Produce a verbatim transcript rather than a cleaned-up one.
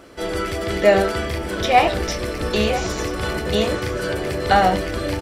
The cat is in a